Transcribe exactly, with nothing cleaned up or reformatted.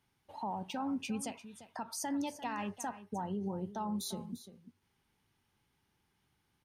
何莊主席及新一屆執委會當選